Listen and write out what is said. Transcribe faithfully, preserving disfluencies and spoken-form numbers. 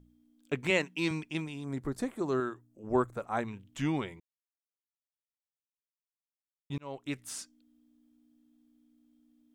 again, in, in, in the particular work that I'm doing, you know, it's,